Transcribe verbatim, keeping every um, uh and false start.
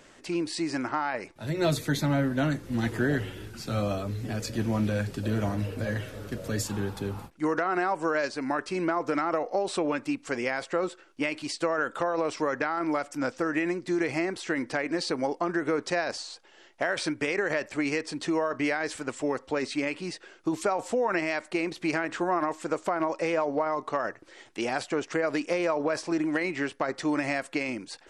Team season high. I think that was the first time I've ever done it in my career. So, um, yeah, it's a good one to, to do it on there. Good place to do it, too. Yordan Alvarez and Martin Maldonado also went deep for the Astros. Yankee starter Carlos Rodon left in the third inning due to hamstring tightness and will undergo tests. Harrison Bader had three hits and two R B Is for the fourth-place Yankees, who fell four and a half games behind Toronto for the final A L wildcard. The Astros trail the A L West leading Rangers by two and a half games.